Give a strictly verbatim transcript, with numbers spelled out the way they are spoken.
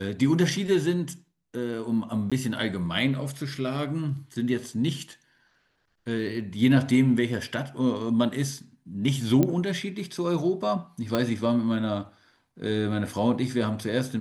Äh, Die Unterschiede sind, äh, um ein bisschen allgemein aufzuschlagen, sind jetzt nicht, äh, je nachdem, in welcher Stadt äh, man ist, nicht so unterschiedlich zu Europa. Ich weiß, ich war mit meiner, äh, meine Frau und ich, wir haben zuerst